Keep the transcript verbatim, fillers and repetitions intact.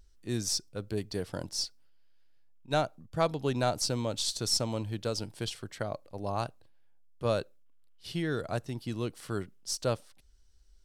is a big difference. Not probably not so much to someone who doesn't fish for trout a lot, but here I think you look for stuff